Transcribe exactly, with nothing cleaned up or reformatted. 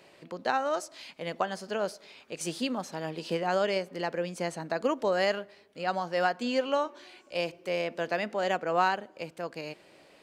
Diputados, en el cual nosotros exigimos a los legisladores de la provincia de Santa Cruz poder, digamos, debatirlo, este, pero también poder aprobar esto que...